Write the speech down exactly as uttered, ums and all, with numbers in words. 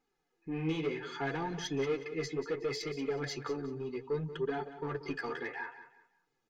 Nire jaraunsleek ez lukete ezer irabaziko nire kontura hortik aurrera.